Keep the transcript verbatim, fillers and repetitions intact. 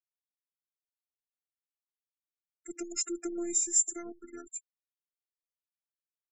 Потому что это моя сестра, блядь.